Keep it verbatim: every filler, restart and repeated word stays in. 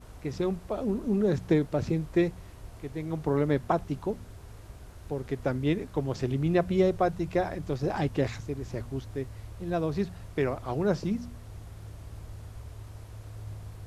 que sea un, un, un este, paciente que tenga un problema hepático, porque también como se elimina vía hepática, entonces hay que hacer ese ajuste en la dosis, pero aún así